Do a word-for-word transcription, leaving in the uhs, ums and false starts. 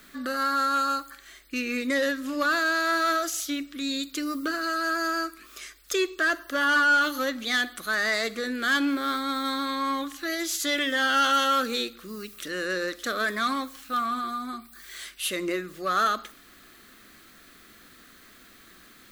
Bas, une voix supplie tout bas. Petit papa, reviens près de maman. Fais cela, écoute ton enfant. Je ne vois